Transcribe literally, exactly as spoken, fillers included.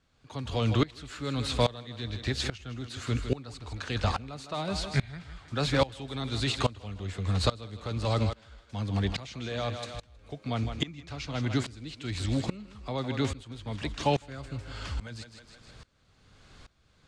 Kontrollen durchzuführen, und zwar dann Identitätsfeststellungen durchzuführen, ohne dass ein konkreter Anlass da ist. Mhm. Und dass wir auch sogenannte Sichtkontrollen durchführen können. Das heißt, wir können sagen, machen Sie mal die Taschen leer, gucken mal in die Taschen rein, wir dürfen sie nicht durchsuchen, aber wir dürfen zumindest mal einen Blick drauf werfen. Und wenn sich